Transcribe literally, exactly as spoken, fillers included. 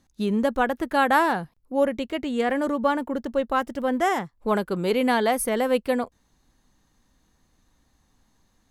இந்த படத்துக்காடா ஒரு டிக்கெட் இருநூறு ரூபான்னு குடுத்து போய் பாத்துட்டு வந்த? உனக்கு மெரினால சிலை வைக்கணும்.